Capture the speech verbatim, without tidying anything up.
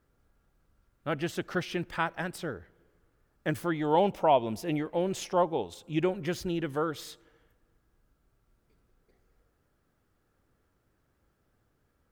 Not just a Christian pat answer. And for your own problems and your own struggles, you don't just need a verse.